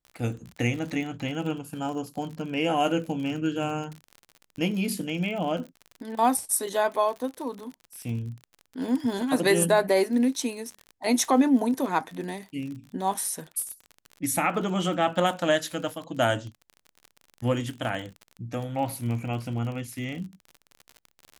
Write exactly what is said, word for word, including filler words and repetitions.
Ca- Treina, treina, treina, pra no final das contas, meia hora comendo já. Nem isso, nem meia hora. Nossa, já volta tudo. Sim. Uhum, às vezes Sábado, dá dez minutinhos. A gente come muito rápido, né? sim. Nossa. E sábado eu vou jogar pela Atlética da faculdade, vôlei de praia. Então, nossa, meu final de semana vai ser.